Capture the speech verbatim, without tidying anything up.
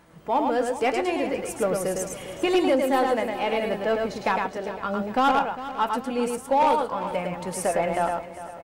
Bombers detonated the explosives, killing themselves in an area in the Turkish capital Ankara after police called on them to surrender.